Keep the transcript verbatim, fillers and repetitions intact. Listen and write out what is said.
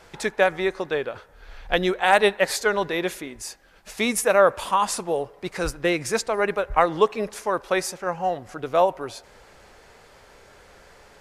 You took that vehicle data and you added external data feeds, feeds that are possible because they exist already but are looking for a place for a home for developers.